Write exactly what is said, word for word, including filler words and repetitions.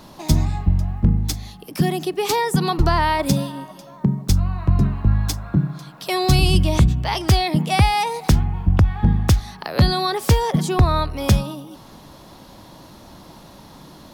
You couldn't keep your hands on my body. Can we get back there again? I really wanna feel that you want me.